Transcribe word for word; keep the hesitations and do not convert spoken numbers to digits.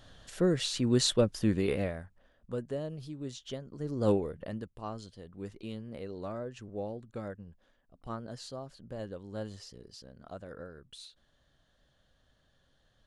First he was swept through the air, but then he was gently lowered and deposited within a large walled garden upon a soft bed of lettuces and other herbs.